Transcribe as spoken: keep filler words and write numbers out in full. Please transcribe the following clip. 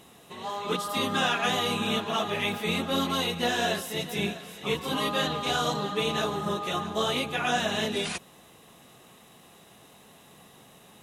واجتماعي بربعي في برد الستي يطرب القلب لو هو كان ضيق عالي.